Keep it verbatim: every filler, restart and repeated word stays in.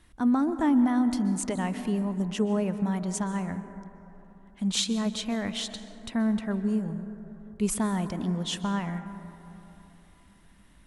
Among thy mountains did I feel the joy of my desire, and she I cherished turned her wheel beside an English fire.